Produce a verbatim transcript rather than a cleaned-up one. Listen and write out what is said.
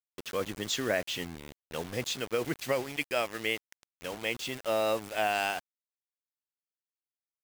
charge of insurrection, no mention of overthrowing the government, no mention of uh,